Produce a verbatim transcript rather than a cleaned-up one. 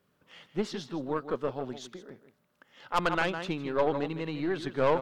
This is the work of the Holy Spirit. I'm a nineteen-year-old. Many, many years ago,